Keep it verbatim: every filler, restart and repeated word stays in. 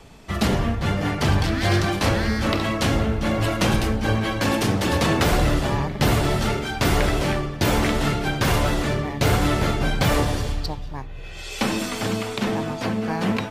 Coklat. Kita masukkan